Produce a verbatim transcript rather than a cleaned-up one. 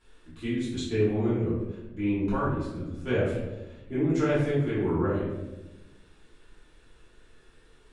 accused the stablemen of being parties to the theft, in which I think they were right.